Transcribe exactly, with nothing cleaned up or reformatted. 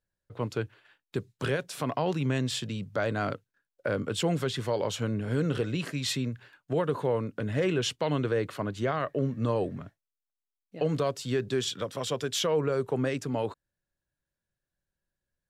Want de, de pret van al die mensen die bijna um, het Songfestival als hun, hun religie zien, worden gewoon een hele spannende week van het jaar ontnomen. Ja. Omdat je dus, dat was altijd zo leuk om mee te mogen.